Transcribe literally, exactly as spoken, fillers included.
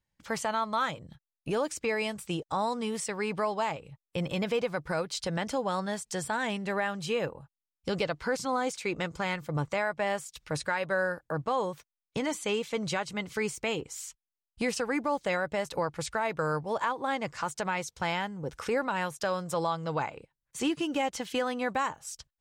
percent online. You'll experience the all-new Cerebral Way, an innovative approach to mental wellness designed around you. You'll get a personalized treatment plan from a therapist, prescriber, or both in a safe and judgment-free space. Your Cerebral therapist or prescriber will outline a customized plan with clear milestones along the way, so you can get to feeling your best.